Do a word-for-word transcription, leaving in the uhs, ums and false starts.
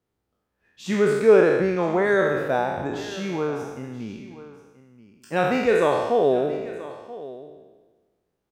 She was good at being aware of the fact that she was in need. And I think as a whole,